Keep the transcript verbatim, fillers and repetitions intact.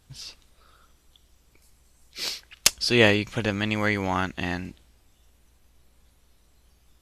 So yeah, you can put them anywhere you want, and